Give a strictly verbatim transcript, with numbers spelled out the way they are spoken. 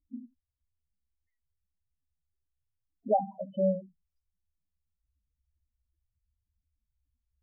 Dạ, ok.